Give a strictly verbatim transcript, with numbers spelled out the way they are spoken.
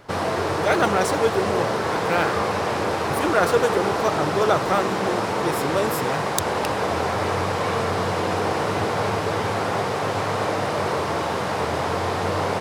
Ghana Marasabejo mu Accra. If Marasabejo mu kɔ Angola kwan mu esimansia.